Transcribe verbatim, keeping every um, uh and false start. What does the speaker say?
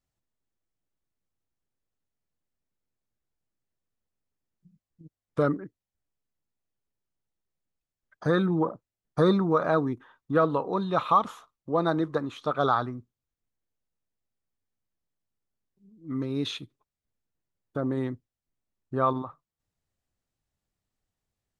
تم. حلو. حلو قوي. يلا قول لي حرف وانا نبدأ نشتغل عليه. ماشي. تمام. يلا.